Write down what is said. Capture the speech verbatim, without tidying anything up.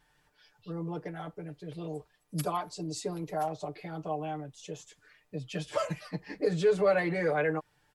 room looking up, and if there's little dots in the ceiling tiles, I'll count all them. It's just, it's just, it's just what I do. I don't know.